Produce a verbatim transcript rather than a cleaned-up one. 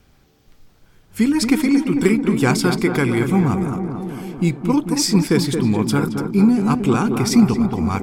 Φίλες και φίλοι του Τρίτου, γεια σας και καλή εβδομάδα. Οι πρώτες συνθέσεις του Μότσαρτ είναι απλά και σύντομα κομμάτια